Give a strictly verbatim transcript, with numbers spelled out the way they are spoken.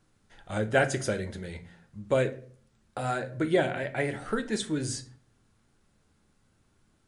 Uh, that's exciting to me. But uh, but yeah, I, I had heard this was